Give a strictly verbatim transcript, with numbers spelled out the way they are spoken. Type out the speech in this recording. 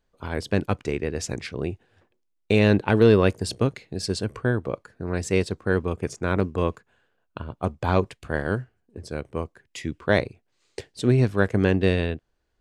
Uh, it's been updated, essentially. And I really like this book. This is a prayer book. And when I say it's a prayer book, it's not a book uh, about prayer. It's a book to pray. So we have recommended